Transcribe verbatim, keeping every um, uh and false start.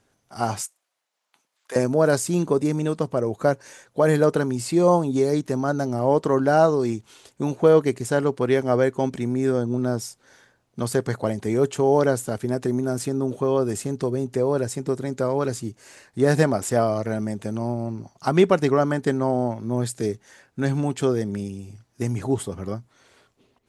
Hasta te demora cinco o diez minutos para buscar cuál es la otra misión y ahí te mandan a otro lado y, y un juego que quizás lo podrían haber comprimido en unas, no sé, pues cuarenta y ocho horas, al final terminan siendo un juego de ciento veinte horas, ciento treinta horas y ya es demasiado realmente. No, no- a mí particularmente no, no, este, no es mucho de mi, de mis gustos, ¿verdad?